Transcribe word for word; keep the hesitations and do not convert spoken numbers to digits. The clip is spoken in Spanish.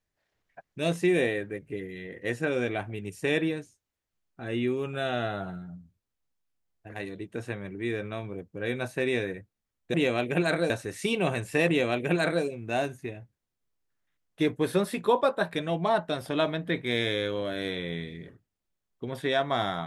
No, sí, de, de que esa de las miniseries, hay una, ay, ahorita se me olvida el nombre, pero hay una serie de, de valga la red, asesinos en serie, valga la redundancia, que pues son psicópatas que no matan, solamente que, eh, ¿cómo se llama?